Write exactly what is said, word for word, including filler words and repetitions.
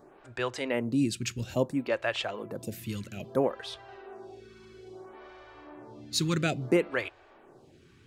built-in N Ds, which will help you get that shallow depth of field outdoors. So what about bitrate?